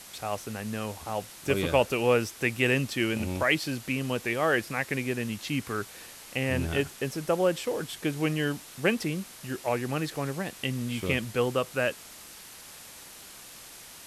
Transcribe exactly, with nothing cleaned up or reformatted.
house, and I know how difficult oh, yeah. it was to get into, and mm-hmm. the prices being what they are, it's not going to get any cheaper. And nah. it, it's a double-edged sword, because when you're renting, you're, all your money's going to rent, and you sure. can't build up that